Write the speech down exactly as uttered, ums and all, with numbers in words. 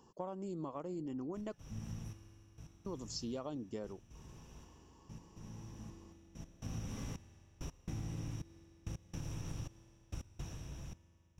Meqqran yimeɣriyen-nwen akk n uḍebsi-a aneggaru.